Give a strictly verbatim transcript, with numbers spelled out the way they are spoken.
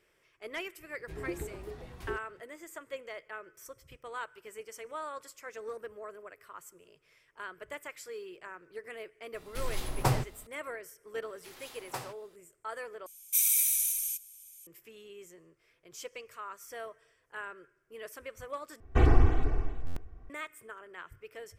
And now you have to figure out your pricing, um, and this is something that um, slips people up because they just say, well, I'll just charge a little bit more than what it costs me. Um, but that's actually, um, you're going to end up ruined because it's never as little as you think it is. There's all these other little fees and, and shipping costs. So, um, you know, some people say, well, I'll just... And that's not enough because